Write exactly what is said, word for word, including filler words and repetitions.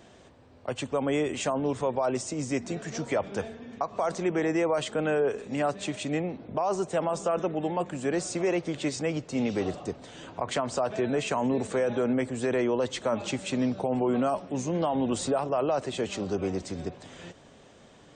Açıklamayı Şanlıurfa Valisi İzzettin Küçük yaptı. AK Partili Belediye Başkanı Nihat Çiftçi'nin bazı temaslarda bulunmak üzere Siverek ilçesine gittiğini belirtti. Akşam saatlerinde Şanlıurfa'ya dönmek üzere yola çıkan Çiftçi'nin konvoyuna uzun namlulu silahlarla ateş açıldığı belirtildi.